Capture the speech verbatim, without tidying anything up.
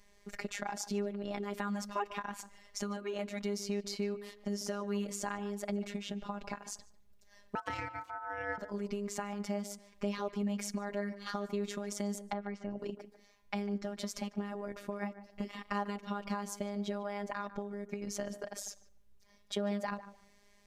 could trust you and me, and I found this podcast. So let me introduce you to the Zoe Science and Nutrition Podcast. They're the leading scientists. They help you make smarter, healthier choices every single week. And don't just take my word for it. An avid podcast fan, Joanne's Apple review says this. Joanne's Apple